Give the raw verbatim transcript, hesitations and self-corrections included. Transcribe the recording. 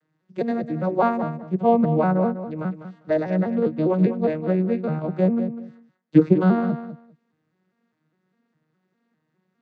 Cái này là chuyện đâu qua mà, thì thôi mình qua đó. Nhưng mà đây là em nói được cái quan điểm của em với rất là ok. Trước khi mà